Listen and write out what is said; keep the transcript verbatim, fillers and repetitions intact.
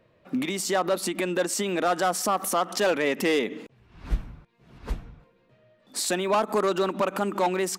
गिरीश यादव सिकंदर सिंह राजा साथ साथ चल रहे थे। शनिवार को रजौन प्रखंड कांग्रेस